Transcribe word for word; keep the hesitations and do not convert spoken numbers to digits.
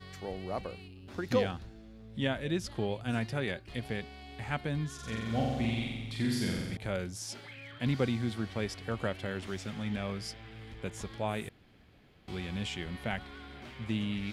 natural rubber. Pretty cool. Yeah. Yeah, it is cool. And I tell you, if it happens, it won't be too soon, because anybody who's replaced aircraft tires recently knows that supply is an issue. In fact, the